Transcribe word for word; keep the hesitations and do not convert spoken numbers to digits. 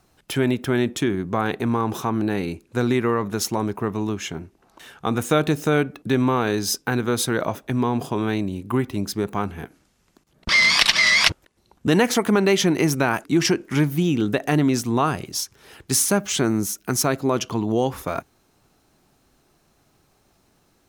twenty twenty-two, by Imam Khamenei, the leader of the Islamic Revolution. On the thirty-third demise anniversary of Imam Khomeini, greetings be upon him. The next recommendation is that you should reveal the enemy's lies, deceptions, and psychological warfare.